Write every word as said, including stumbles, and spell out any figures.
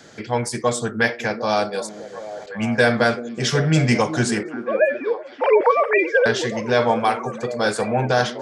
Itt hangzik az, hogy meg kell találni az mindenben, és hogy mindig a közép le van már koptatva ez a mondás.